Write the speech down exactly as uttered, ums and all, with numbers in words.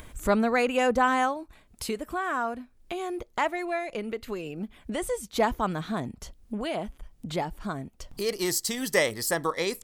From the radio dial to the cloud and everywhere in between, this is Jeff on the Hunt with Jeff Hunt. It is Tuesday, December eighth,